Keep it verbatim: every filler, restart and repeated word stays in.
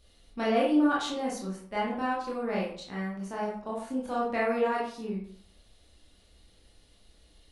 My lady Marchioness was then about your age, and, as I have often thought, very like you.